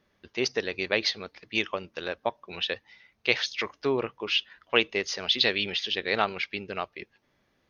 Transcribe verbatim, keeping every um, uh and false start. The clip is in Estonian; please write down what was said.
teistelegi väiksematele piirkondadele pakkumuse kehv struktuur, kus kvaliteetsema siseviimistlusega enamuspindu napib.